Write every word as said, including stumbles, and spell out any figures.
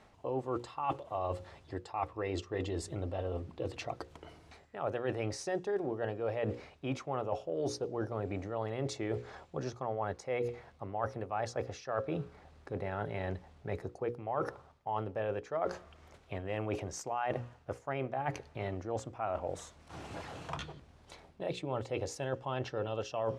over top of your top raised ridges in the bed of the, of the truck. Now with everything centered, we're going to go ahead, each one of the holes that we're going to be drilling into, we're just going to want to take a marking device like a Sharpie, go down and make a quick mark on the bed of the truck, and then we can slide the frame back and drill some pilot holes. Next, you want to take a center punch or another sharp